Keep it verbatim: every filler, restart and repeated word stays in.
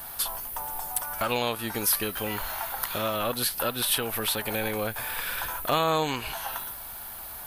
I don't know if you can skip them. Uh, I'll just I'll just chill for a second anyway. Um,